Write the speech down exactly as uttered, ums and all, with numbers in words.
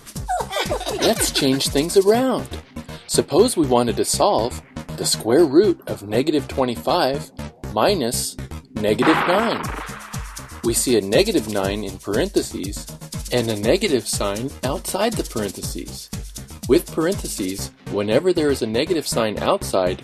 Let's change things around. Suppose we wanted to solve the square root of negative twenty-five minus negative nine. We see a negative nine in parentheses and a negative sign outside the parentheses. With parentheses, whenever there is a negative sign outside,